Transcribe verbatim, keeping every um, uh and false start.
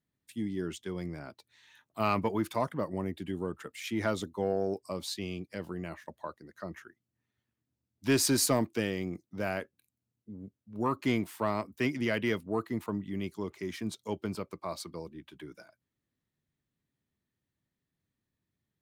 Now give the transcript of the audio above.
few years doing that. Um, but we've talked about wanting to do road trips. She has a goal of seeing every national park in the country. This is something that working from the, the idea of working from unique locations opens up the possibility to do that.